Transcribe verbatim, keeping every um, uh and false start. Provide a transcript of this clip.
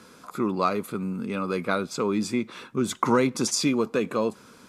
through life, and, you know, they got it so easy. It was great to see what they go